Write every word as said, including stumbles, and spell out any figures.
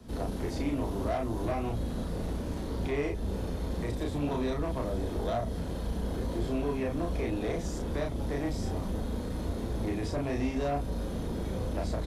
campesino, rural, urbano, que este es un gobierno para dialogar, este es un gobierno que les pertenece, y en esa medida las